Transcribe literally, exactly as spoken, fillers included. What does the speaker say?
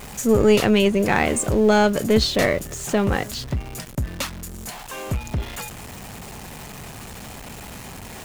Absolutely amazing, guys. Love this shirt so much.